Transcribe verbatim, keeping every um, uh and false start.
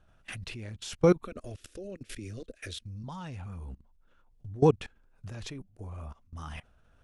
and he had spoken of Thornfield as my home. Would that it were my